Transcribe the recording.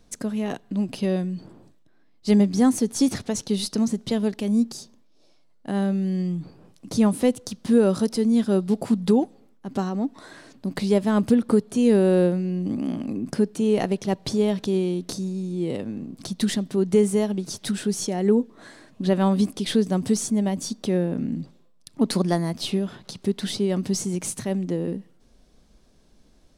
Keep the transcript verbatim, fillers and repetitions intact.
Scoria, donc euh, j'aimais bien ce titre parce que justement cette pierre volcanique euh, qui en fait qui peut retenir beaucoup d'eau apparemment. Donc il y avait un peu le côté, euh, côté avec la pierre qui, est, qui, euh, qui touche un peu au désert mais qui touche aussi à l'eau. Donc j'avais envie de quelque chose d'un peu cinématique euh, autour de la nature qui peut toucher un peu ces extrêmes de